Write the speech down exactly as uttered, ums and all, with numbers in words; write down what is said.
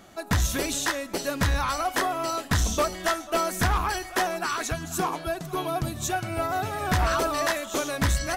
في الشدة ما يعرفك، بطلت صاحب عشان صحبتكم ما بتشرف عليك ولا مش